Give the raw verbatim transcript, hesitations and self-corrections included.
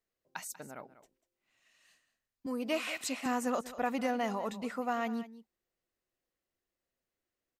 Aspen Road. Můj dech přecházel od pravidelného oddychování